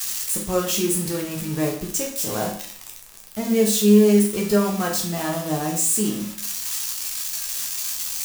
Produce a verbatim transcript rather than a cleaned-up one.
Suppose she isn't doing anything very particular. And if she is, it don't much matter that I see.